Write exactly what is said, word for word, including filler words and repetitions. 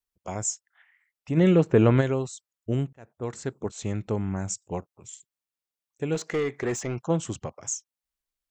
paz, tienen los telómeros un catorce por ciento más cortos que los que crecen con sus papás.